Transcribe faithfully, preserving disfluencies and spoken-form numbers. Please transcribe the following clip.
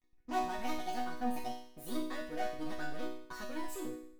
মই ঘৰ ভাড়া থাকিব সক্ষম যাতে যি আৰু পৰিয়াল সুবিধা পাম বুলি আশা কৰি নাছিলোঁ।